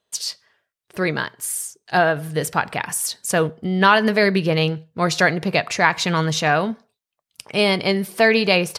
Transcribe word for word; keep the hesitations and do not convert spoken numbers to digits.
three months of this podcast. So not in the very beginning. We're starting to pick up traction on the show. And in thirty days